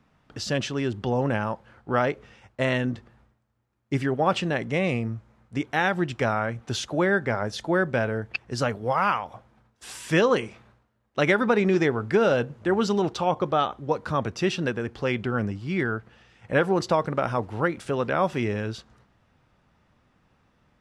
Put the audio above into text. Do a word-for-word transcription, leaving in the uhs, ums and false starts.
essentially is blown out, right? And if you're watching that game, the average guy, the square guy, square better, is like, wow, Philly. Like, everybody knew they were good. There was a little talk about what competition that they played during the year, and everyone's talking about how great Philadelphia is.